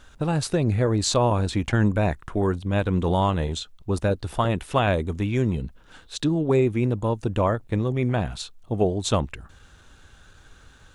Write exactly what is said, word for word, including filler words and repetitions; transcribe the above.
The last thing Harry saw as he turned back towards Madame Delaunay's was that defiant flag of the Union, still waving above the dark and looming mass of Old Sumter.